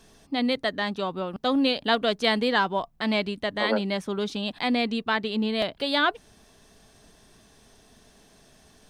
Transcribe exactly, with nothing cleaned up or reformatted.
နှစ်နှစ်သက်တမ်းကျော်ပြောသုံးနှစ်လောက်တော့ကြံသေးတာပေါ့ N L D သက်တမ်းအနေနဲ့ဆိုလို့ရှိရင် N L D ပါတီအနေနဲ့ကယား